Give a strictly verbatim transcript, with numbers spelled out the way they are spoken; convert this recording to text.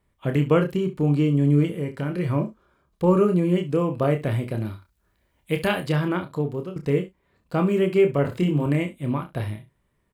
ᱟᱹᱰᱤ ᱵᱟᱹᱲᱛᱤ ᱯᱩᱸᱜᱤ ᱧᱩᱧᱩᱭᱤᱡ ᱮ ᱠᱟᱱ ᱨᱮᱦᱚᱸ ᱯᱟᱹᱣᱨᱟᱹ ᱧᱩᱧᱩᱭᱤᱡ ᱫᱚ ᱵᱟᱭ ᱛᱟᱦᱮᱸ ᱠᱟᱱᱟ ᱾ ᱮᱴᱟᱜ ᱡᱟᱦᱟᱸᱱᱟᱜ ᱠᱚ ᱵᱚᱫᱚᱞ ᱛᱮ ᱠᱟᱹᱢᱤ ᱨᱮᱜᱮ ᱵᱟᱹᱲᱛᱤ ᱢᱚᱱᱮ ᱮᱢᱟᱜ ᱛᱟᱦᱮᱸ ᱾